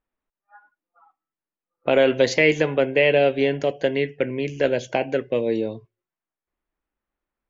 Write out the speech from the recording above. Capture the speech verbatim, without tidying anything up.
Però els vaixells amb bandera havien d'obtenir permís de l'estat del pavelló.